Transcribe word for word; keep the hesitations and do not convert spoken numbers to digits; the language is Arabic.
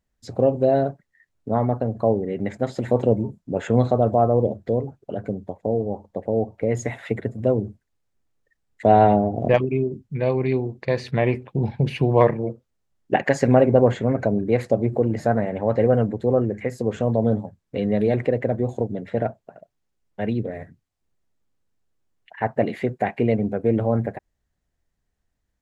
الاستقرار ده نوعا ما كان قوي، لأن في نفس الفترة دي برشلونة خد أربعة دوري أبطال، ولكن تفوق تفوق كاسح في فكرة الدوري. ف دوري دوري وكاس ملك وسوبر و... لا، كأس الملك ده برشلونة كان بيفطر بيه كل سنة، يعني هو تقريبا البطولة اللي تحس برشلونة ضامنها، لأن الريال كده كده بيخرج من فرق غريبة يعني. حتى الإفيه بتاع كيليان امبابي اللي هو أنت